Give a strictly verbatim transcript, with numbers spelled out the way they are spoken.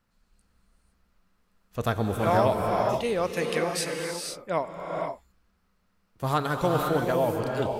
För att han kommer från ja, garaget. Ja, det är det jag tänker också. Ja. För han, han kommer från garaget upp